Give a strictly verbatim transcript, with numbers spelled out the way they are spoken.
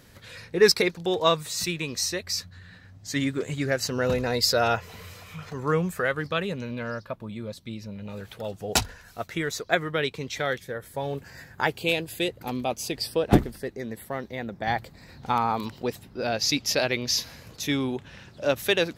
It is capable of seating six, so you you have some really nice uh, room for everybody, and then there are a couple U S Bs and another twelve volt up here, so everybody can charge their phone. I can fit, I'm about six foot, I can fit in the front and the back um, with uh, seat settings to uh, fit a